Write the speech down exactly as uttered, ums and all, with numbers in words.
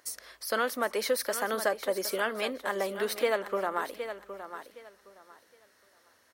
són els mateixos que s'han usat tradicionalment en la indústria del programari.